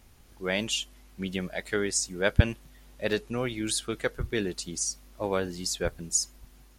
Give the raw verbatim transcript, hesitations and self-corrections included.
range, medium accuracy weapon added no useful capabilities over these weapons.